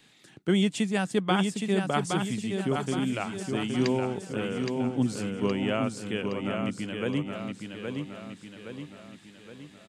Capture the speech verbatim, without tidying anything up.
ببین یه چیزی هست، یه بحثی که بحث فیزیکی و خیلی لحظه‌ای و اون زیبایی است که آدم می‌بینه، ولی